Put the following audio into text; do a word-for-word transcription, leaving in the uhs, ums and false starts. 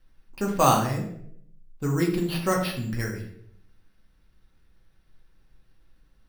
Chapter five, The Reconstruction Period.